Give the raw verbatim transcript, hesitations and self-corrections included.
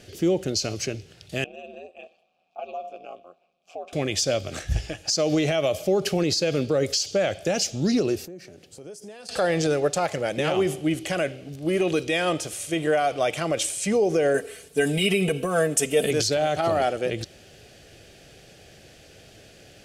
fuel consumption. And I love the number, four twenty-seven. So we have a four twenty-seven brake spec. That's real efficient. So this NASCAR engine that we're talking about, now yeah. we've we've kind of wheedled it down to figure out like how much fuel they're they're needing to burn to get exactly. this power out of it. Exactly.